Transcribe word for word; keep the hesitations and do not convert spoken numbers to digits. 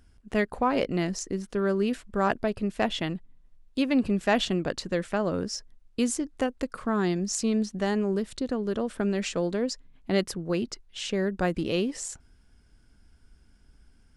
Their quietness is the relief brought by confession, even confession but to their fellows. Is it that the crime seems then lifted a little from their shoulders, and its weight shared by the ace?